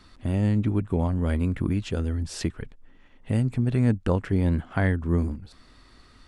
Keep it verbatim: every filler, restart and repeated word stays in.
and you would go on writing to each other in secret, and committing adultery in hired rooms.